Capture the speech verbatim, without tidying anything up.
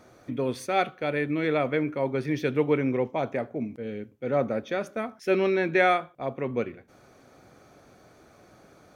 dosar care noi îl avem, că au găsit niște droguri îngropate acum, pe perioada aceasta, să nu ne dea aprobările.